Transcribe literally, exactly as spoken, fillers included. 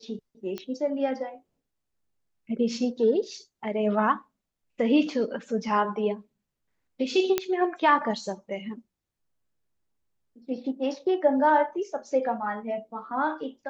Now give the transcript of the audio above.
ऋषिकेश ही चल लिया जाए। ऋषिकेश? अरे वाह, सही सुझाव दिया। ऋषिकेश में हम क्या कर सकते हैं? ऋषिकेश की गंगा आरती सबसे कमाल है। वहां एकदम